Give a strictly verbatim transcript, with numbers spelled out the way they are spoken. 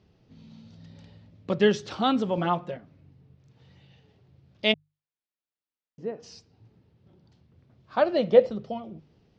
But there's tons of them out there. And exist. How did they get to the point